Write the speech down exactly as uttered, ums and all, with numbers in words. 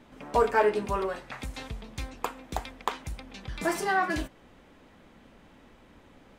oricare din volume. Fascinarea pentru